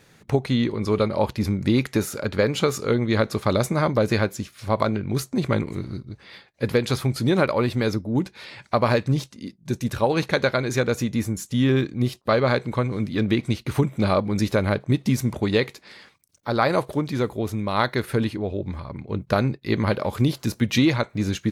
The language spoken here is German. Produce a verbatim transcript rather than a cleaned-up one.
Pookie und so dann auch diesen Weg des Adventures irgendwie halt so verlassen haben, weil sie halt sich verwandeln mussten. Ich meine, Adventures funktionieren halt auch nicht mehr so gut, aber halt nicht, die Traurigkeit daran ist ja, dass sie diesen Stil nicht beibehalten konnten und ihren Weg nicht gefunden haben und sich dann halt mit diesem Projekt allein aufgrund dieser großen Marke völlig überhoben haben und dann eben halt auch nicht das Budget hatten, dieses Spiel